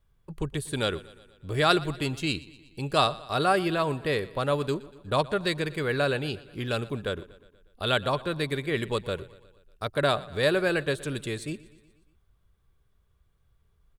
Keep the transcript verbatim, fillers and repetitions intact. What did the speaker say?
పుట్టిస్తున్నారు. భయాలు పుట్టించి ఇంకా అలా ఇలా ఉంటే పనవదు డాక్టర్ దగ్గరికి వెళ్ళాలని ఈళ్ళనుకుంటారు. అలా డాక్టర్ దగ్గరికి వెళ్ళిపోతారు. అక్కడ వేల వేల టెస్టులు చేసి